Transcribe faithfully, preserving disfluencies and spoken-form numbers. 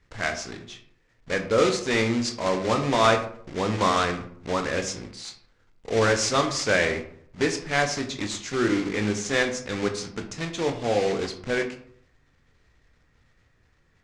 passage, that those things are one life, one mind, one essence. Or as some say, this passage is true in the sense in which the potential whole is predicated